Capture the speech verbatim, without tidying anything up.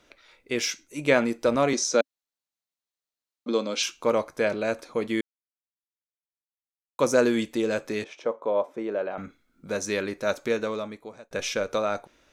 És igen, itt a Narissa sablonos karakter lett, hogy ő az előítélet és csak a félelem vezérli. Tehát például amikor hetessel találkozik,